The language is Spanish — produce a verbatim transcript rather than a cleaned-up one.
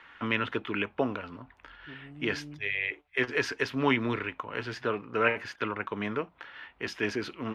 a menos que tú le pongas, ¿no? Mm. Y este es, es, es muy, muy rico. Ese sí te, de verdad que sí te lo recomiendo. Este, ese es un,